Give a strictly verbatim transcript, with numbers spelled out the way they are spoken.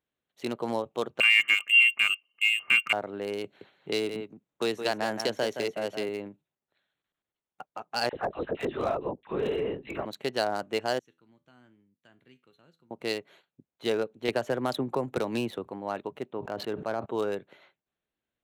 sino como por darle, eh, pues, Pues ganancias a ganancias a ese a ese a ese a a esa cosa que yo hago, pues, digamos que ya deja de ser como tan tan rico, ¿sabes? Como que llega llega a ser más un compromiso, como algo que toca hacer para poder